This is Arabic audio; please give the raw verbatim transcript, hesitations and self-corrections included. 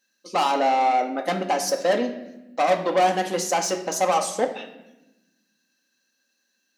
تطلع على المكان بتاع السفاري، تقضوا بقى هناك للساعة ستة سبعة الصبح.